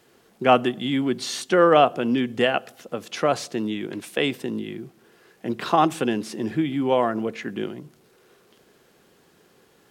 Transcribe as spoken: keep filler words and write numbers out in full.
God, that you would stir up a new depth of trust in you and faith in you and confidence in who you are and what you're doing.